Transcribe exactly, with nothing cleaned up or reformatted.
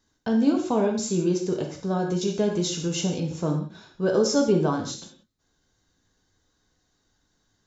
A new forum series to explore digital distribution in film will also be launched.